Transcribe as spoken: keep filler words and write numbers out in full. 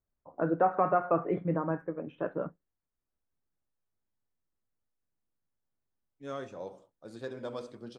Also das war das, was ich mir damals gewünscht hätte. Ja, ich auch. Also ich hätte mir damals gewünscht,